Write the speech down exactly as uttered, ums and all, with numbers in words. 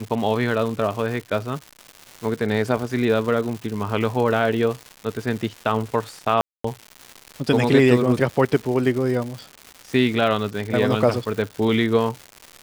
home office, ¿verdad? Un trabajo desde casa, como que tenés esa facilidad para cumplir más a los horarios, no te sentís tan forzado. No tenés que lidiar con el transporte público, digamos. Sí, claro, no tenés que lidiar con el transporte público.